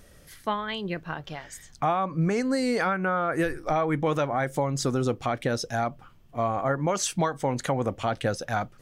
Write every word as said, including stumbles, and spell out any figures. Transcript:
find your podcast? Um, mainly on, uh, uh, we both have iPhones, so there's a podcast app. Uh, our most smartphones come with a podcast app.